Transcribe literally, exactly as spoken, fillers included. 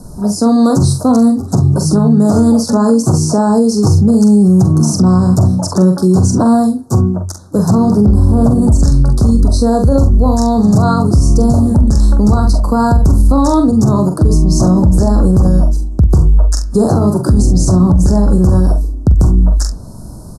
Having so much fun, a snowman is twice the size as me, with a smile as quirky as mine. We're holding hands to keep each other warm while we stand and watch a choir performing all the Christmas songs that we love. Yeah, all the Christmas songs that we love.